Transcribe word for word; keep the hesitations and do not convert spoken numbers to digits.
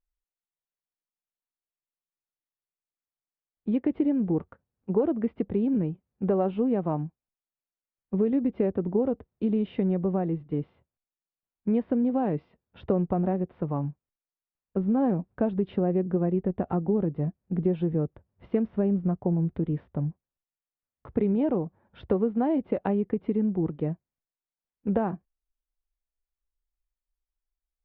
Екатеринбург. Город гостеприимный, доложу я вам. Вы любите этот город или еще не бывали здесь? Не сомневаюсь, что он понравится вам. Знаю, каждый человек говорит это о городе, где живет, всем своим знакомым туристам. К примеру, что вы знаете о Екатеринбурге? Да.